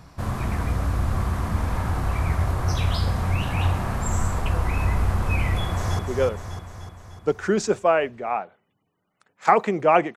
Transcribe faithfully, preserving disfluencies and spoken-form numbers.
Together. The crucified God. How can God get